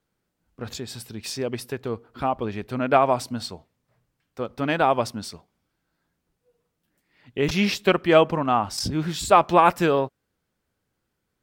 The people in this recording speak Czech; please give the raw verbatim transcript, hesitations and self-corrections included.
Bratři a sestry, chci, abyste to chápali, že to nedává smysl. To, to nedává smysl. Ježíš trpěl pro nás, už zaplatil